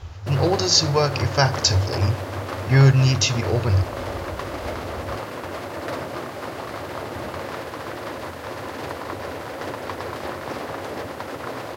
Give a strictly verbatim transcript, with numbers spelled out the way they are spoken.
In order to work effectively, you need to be organized.